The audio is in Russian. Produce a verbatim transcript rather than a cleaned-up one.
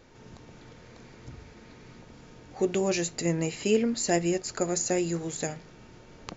художественный фильм советского союза